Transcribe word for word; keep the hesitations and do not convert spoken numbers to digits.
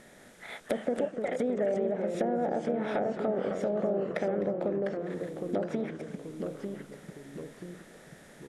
بس لذيذة يعني، بحسها بقى فيها حركة وإثارة والكلام ده كله لطيف.